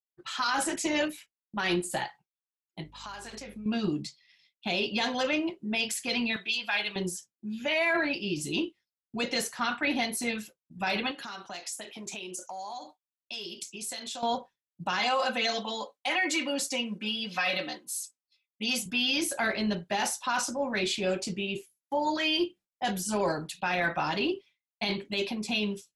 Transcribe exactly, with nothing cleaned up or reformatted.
positive mindset and positive mood. Okay, Young Living makes getting your B vitamins very easy with this comprehensive vitamin complex that contains all eight essential bioavailable energy-boosting B vitamins. These Bs are in the best possible ratio to be fully absorbed by our body, and they contain